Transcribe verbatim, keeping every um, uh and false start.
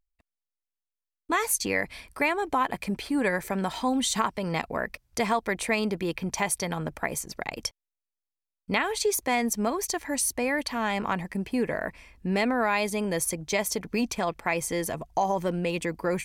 Last year, Grandma bought a computer from the Home Shopping Network to help her train to be a contestant on The Price is Right. Now she spends most of her spare time on her computer, memorizing the suggested retail prices of all the major grocery